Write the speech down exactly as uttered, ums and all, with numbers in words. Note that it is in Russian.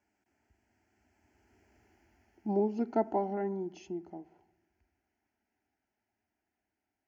музыка пограничников